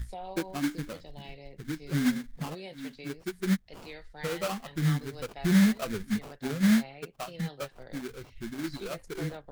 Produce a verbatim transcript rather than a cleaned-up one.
So super delighted to reintroduce a dear friend and Hollywood veteran here with us today, Tina Lifford. She has played over